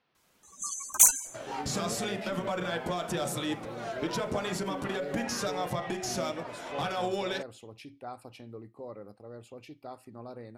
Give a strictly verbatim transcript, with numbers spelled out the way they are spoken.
So sleep, everybody night party asleep. The Japanese ma play a big song of a big song and a whole verso la città, facendoli correre attraverso la città fino all'arena.